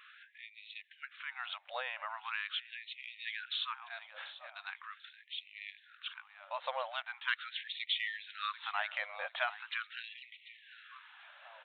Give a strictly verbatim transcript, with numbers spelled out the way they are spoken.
You point fingers of blame. Everybody explains you, you get sucked in, into that group thing. Well, someone lived in Texas for six years, and I can attest that just